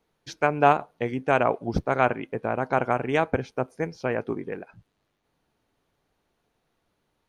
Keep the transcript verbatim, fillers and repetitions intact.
Bistan da egitarau gustagarri eta erakargarria prestatzen saiatu direla.